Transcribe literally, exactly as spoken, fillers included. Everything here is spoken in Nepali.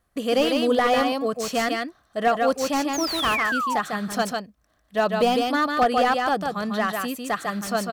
धेरै मुलायम ओछ्यान र ओछ्यानको साथी चाहन्छन् र ब्याङ्कमा पर्याप्त धनराशि चाहन्छन्।